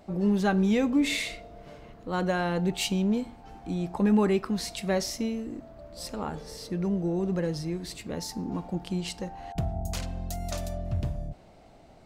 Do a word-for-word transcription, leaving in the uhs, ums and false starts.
Alguns amigos lá da, do time e comemorei como se tivesse, sei lá, sido um gol do Brasil, se tivesse uma conquista.